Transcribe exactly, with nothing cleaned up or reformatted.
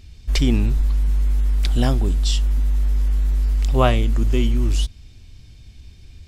Latin language. Why do they use